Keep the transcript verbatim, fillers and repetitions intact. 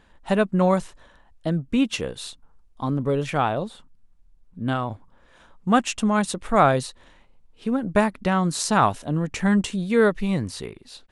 head up north and beaches on the British Isles? No. Much to my surprise, he went back down south and returned to European seas.